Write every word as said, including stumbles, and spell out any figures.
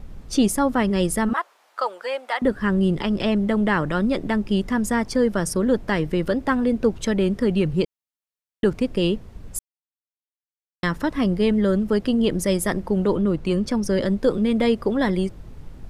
Chỉ sau vài ngày ra mắt, cổng game đã được hàng nghìn anh em đông đảo đón nhận đăng ký tham gia chơi và số lượt tải về vẫn tăng liên tục cho đến thời điểm hiện được thiết kế. Nhà phát hành game lớn với kinh nghiệm dày dặn cùng độ nổi tiếng trong giới ấn tượng nên đây cũng là lý